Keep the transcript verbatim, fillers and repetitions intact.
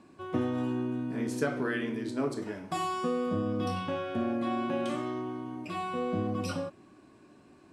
And he's separating these notes again.